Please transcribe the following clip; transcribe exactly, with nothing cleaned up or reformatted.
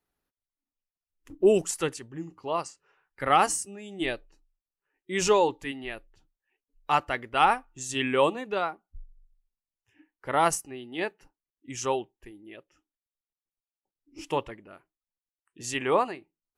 О, кстати, блин, класс. Красный нет. И желтый нет. А тогда зеленый да. Красный нет и желтый нет. Что тогда? Зеленый?